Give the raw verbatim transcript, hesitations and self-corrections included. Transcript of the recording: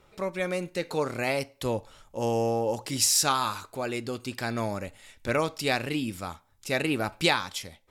propriamente corretto o, o chissà quale doti canore, però ti arriva, ti arriva, piace.